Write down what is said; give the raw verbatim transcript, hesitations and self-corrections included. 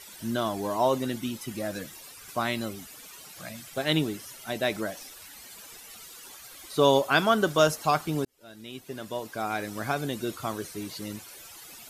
No, we're all going to be together. Finally. Right? But anyways, I digress. So I'm on the bus talking with uh, Nathan about God, and we're having a good conversation.